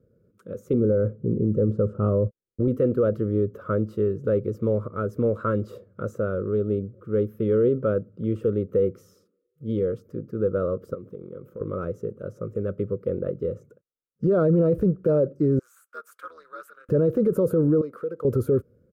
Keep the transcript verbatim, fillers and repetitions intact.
uh, similar in, in terms of how we tend to attribute hunches, like a small a small hunch, as a really great theory, but usually takes years to, to develop something and formalize it as something that people can digest. Yeah, I mean, I think that is that's totally resonant, and I think it's also really critical to sort of